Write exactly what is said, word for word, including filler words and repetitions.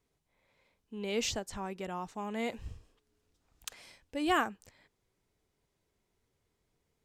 niche. That's how I get off on it. But yeah,